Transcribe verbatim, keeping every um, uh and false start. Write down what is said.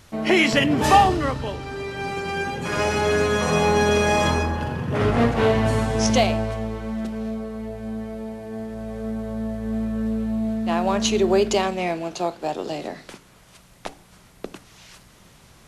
He's invulnerable! Stay. Now I want you to wait down there and we'll talk about it later.